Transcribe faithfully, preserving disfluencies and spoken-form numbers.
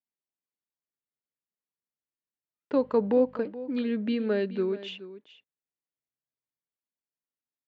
тока бока нелюбимая дочь